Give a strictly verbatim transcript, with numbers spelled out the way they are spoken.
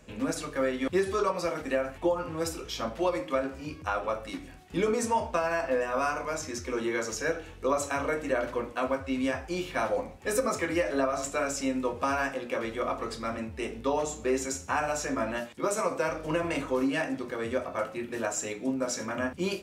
nuestro cabello y después lo vamos a retirar con nuestro shampoo habitual y agua tibia. Y lo mismo para la barba, si es que lo llegas a hacer, lo vas a retirar con agua tibia y jabón. Esta mascarilla la vas a estar haciendo para el cabello aproximadamente dos veces a la semana y vas a notar una mejoría en tu cabello a partir de la segunda semana y